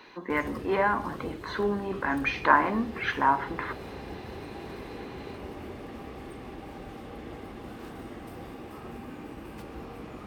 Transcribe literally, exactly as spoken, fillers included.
So werden er und Izumi beim Stein schlafend